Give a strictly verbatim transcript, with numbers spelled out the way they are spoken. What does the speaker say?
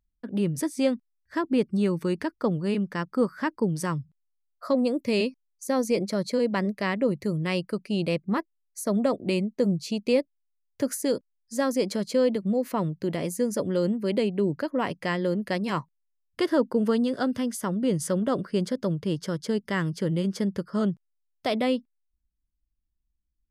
đặc điểm rất riêng, khác biệt nhiều với các cổng game cá cược khác cùng dòng. Không những thế, giao diện trò chơi bắn cá đổi thưởng này cực kỳ đẹp mắt, sống động đến từng chi tiết. Thực sự, giao diện trò chơi được mô phỏng từ đại dương rộng lớn với đầy đủ các loại cá lớn cá nhỏ. Kết hợp cùng với những âm thanh sóng biển sống động khiến cho tổng thể trò chơi càng trở nên chân thực hơn. Tại đây,